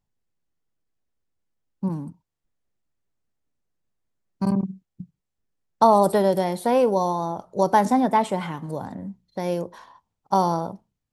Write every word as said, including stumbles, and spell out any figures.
嗯嗯。哦，对对对，所以我我本身有在学韩文，所以呃，